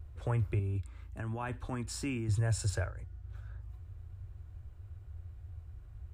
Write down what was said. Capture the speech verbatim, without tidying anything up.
point B and why point C is necessary.